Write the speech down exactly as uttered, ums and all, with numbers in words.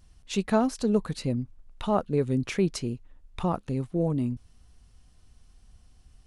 She cast a look at him, partly of entreaty, partly of warning.